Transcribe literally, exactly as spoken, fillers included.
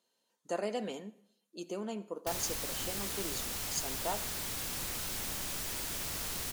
Darrerament hi té una importància creixent el turisme, centrat